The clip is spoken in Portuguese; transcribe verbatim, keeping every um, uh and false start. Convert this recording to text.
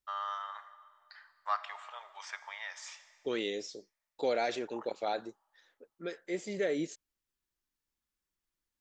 Ah, Vaca e o Frango, você conhece? Conheço. Coragem com Covarde. Mas esses daí